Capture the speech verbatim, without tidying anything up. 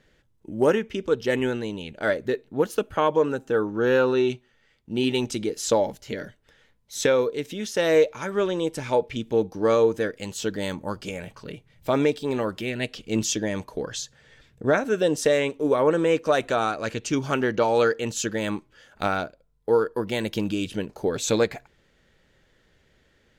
What do people genuinely need? All right, th- what's the problem that they're really needing to get solved here? So if you say, I really need to help people grow their Instagram organically, if I'm making an organic Instagram course, rather than saying, oh, I want to make like a, like a two hundred dollars Instagram uh, or organic engagement course. So like,